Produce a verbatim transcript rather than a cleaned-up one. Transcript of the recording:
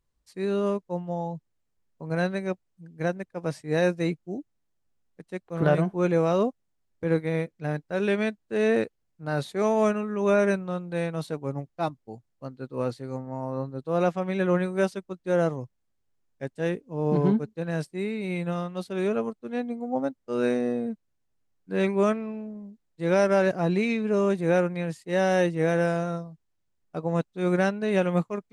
sido como con grandes, cap- grandes capacidades de I Q, ¿cachai? Con un Claro, I Q elevado, pero que lamentablemente nació en un lugar en donde, no sé, pues en un campo, donde tú, así como donde toda la familia lo único que hace es cultivar arroz, ¿cachai? O ujú, cuestiones así, y no, no se le dio la oportunidad en ningún momento de, de el weón llegar a, a libros, llegar a universidades, llegar a, a como estudio grande, y a lo mejor,